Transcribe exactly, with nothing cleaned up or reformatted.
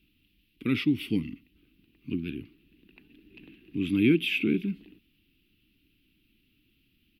Прошу фон. Благодарю. Узнаете, что это?